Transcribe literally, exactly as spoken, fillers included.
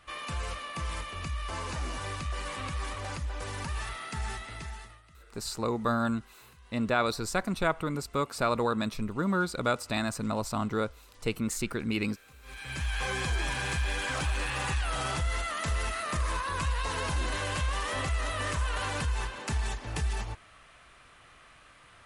The slow burn. In Davos' second chapter in this book, Salladhor mentioned rumors about Stannis and Melisandre taking secret meetings.